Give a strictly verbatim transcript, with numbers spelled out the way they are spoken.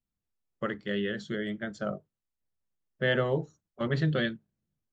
porque ayer estuve bien cansado. Pero uf, hoy me siento bien.